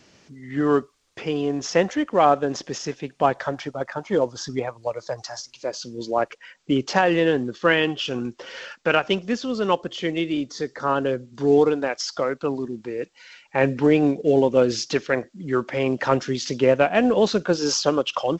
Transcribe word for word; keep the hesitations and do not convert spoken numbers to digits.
European-centric rather than specific by country by country. Obviously, we have a lot of fantastic festivals like the Italian and the French, and but I think this was an opportunity to kind of broaden that scope a little bit and bring all of those different European countries together, and also because there's so much content